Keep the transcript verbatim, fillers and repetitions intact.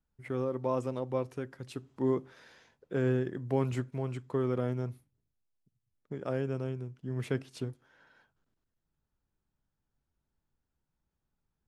Döküyorlar. Bazen abartıya kaçıp bu e, boncuk moncuk koyuyorlar aynen. Aynen aynen. Yumuşak içi.